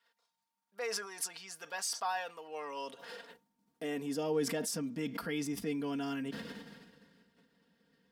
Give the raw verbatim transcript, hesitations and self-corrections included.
basically it's like he's the best spy in the world, and he's always got some big crazy thing going on, and he